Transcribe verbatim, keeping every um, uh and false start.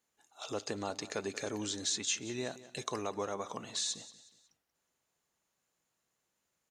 alla tematica dei Carusi in Sicilia e collaborava con essi.